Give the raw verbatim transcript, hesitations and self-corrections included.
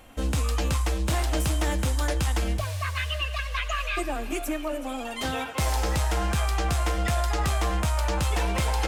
Rangit yang mana